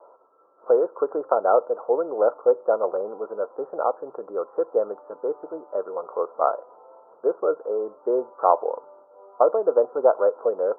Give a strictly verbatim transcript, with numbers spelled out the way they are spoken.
Players quickly found out that holding left click down a lane was an efficient option to deal chip damage to basically everyone close by. This was a big problem. Hardline eventually got rightfully nerfed